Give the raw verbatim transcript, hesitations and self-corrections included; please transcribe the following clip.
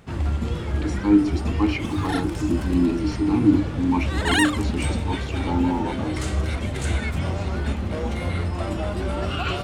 Представить выступающих в порядке ведения заседания не может говорить по существу обсуждаемого вопроса.